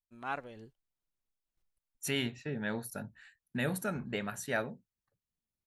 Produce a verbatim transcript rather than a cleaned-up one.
Marvel. Sí, sí, me gustan. Me gustan demasiado,